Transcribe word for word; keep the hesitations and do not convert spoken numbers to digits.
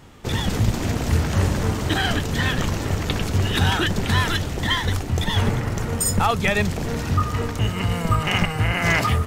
I'll get him.